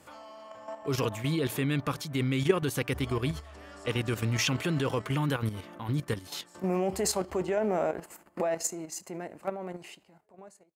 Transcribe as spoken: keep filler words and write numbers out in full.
Aujourd'hui, elle fait même partie des meilleures de sa catégorie. Elle est devenue championne d'Europe l'an dernier, en Italie. Me monter sur le podium, euh, ouais, c'était ma vraiment magnifique. Pour moi, ça a été...